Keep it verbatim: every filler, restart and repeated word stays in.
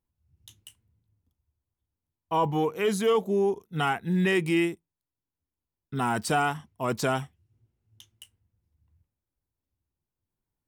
Ọ bụ eziokwu na nne gị na-acha ọcha?